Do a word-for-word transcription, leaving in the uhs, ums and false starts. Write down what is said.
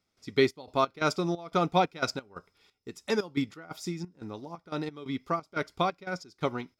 It's the baseball podcast on the Locked On Podcast Network. It's M L B draft season, and the Locked On M L B Prospects podcast is covering